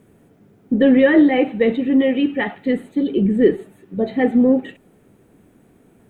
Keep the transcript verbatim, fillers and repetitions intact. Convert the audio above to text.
The real-life veterinary practice still exists, but has moved